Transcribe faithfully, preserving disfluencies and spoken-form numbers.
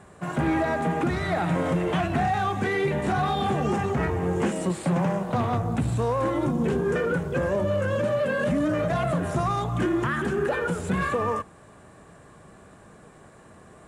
See that's clear, and they'll be told it's a song of soul. You got some soul, I got some soul.